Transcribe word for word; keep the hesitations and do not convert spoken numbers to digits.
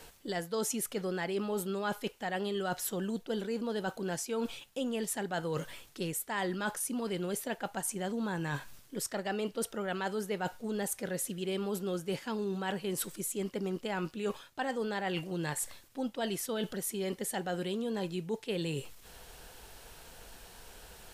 Las dosis que donaremos no afectarán en lo absoluto el ritmo de vacunación en El Salvador, que está al máximo de nuestra capacidad humana. Los cargamentos programados de vacunas que recibiremos nos dejan un margen suficientemente amplio para donar algunas, puntualizó el presidente salvadoreño Nayib Bukele.